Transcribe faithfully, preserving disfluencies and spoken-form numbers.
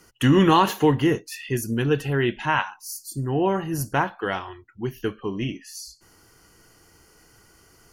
Do not forget his military past, nor his background with the police.